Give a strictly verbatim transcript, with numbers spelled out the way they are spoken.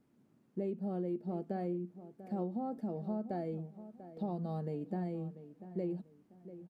利婆利婆帝，求呵求呵帝，陀羅尼帝，利